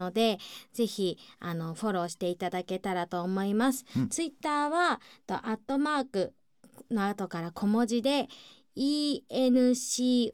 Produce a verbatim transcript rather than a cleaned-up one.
のでぜひあのフォローしていただけたらと思います、うん、ツイッターはとアットマークの後から小文字で イーエヌシー